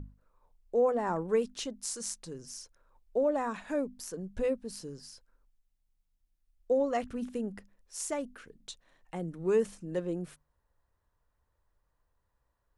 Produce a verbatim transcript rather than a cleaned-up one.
all our wretched sisters, all our hopes and purposes, all that we think sacred and worth living for.